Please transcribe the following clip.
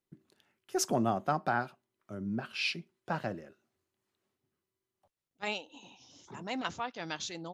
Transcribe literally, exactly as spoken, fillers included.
Qu'est-ce qu'on entend par un marché parallèle? Bien, la même affaire qu'un marché non